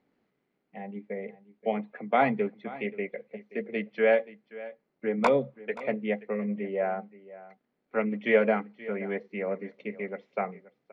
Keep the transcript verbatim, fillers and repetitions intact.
And if I want to combine those two key figures, I simply drag, remove the candia from the uh, from the drill down, so you will see all these key figures sum